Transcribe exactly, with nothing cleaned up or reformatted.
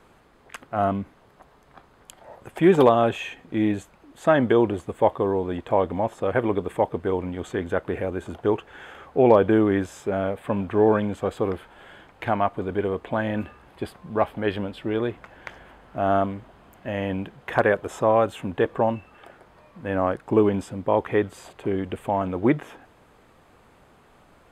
Um, the fuselage is same build as the Fokker or the Tiger Moth, so have a look at the Fokker build and you'll see exactly how this is built. All I do is, uh, from drawings, I sort of come up with a bit of a plan, just rough measurements really, um, and cut out the sides from Depron. Then I glue in some bulkheads to define the width.